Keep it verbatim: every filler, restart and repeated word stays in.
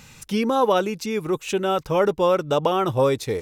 સ્કિમા wallichii વૃક્ષના થડ પર દબાણ હોય છે.